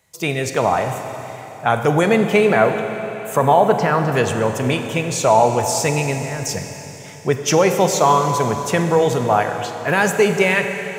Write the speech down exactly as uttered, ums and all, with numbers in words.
is Goliath. Uh, the women came out from all the towns of Israel to meet King Saul with singing and dancing, with joyful songs and with timbrels and lyres. And as they danced,